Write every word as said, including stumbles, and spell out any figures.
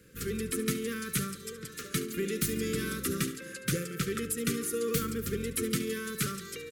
Feel it in me heart, feel it in me heart. Yeah, me feel it in me soul, and me feel it in me heart.